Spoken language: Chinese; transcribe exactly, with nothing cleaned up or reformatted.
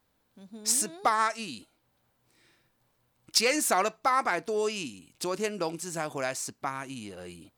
十八亿，减少了八百多亿，昨天融资才回来十八亿而已。